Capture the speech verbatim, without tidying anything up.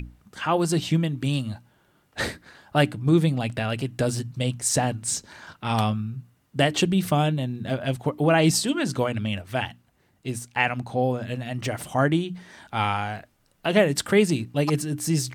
how is a human being like moving like that? Like, it doesn't make sense. Um, that should be fun. And uh, of course, what I assume is going to main event is Adam Cole and, and Jeff Hardy. Uh, again, it's crazy. Like, it's it's these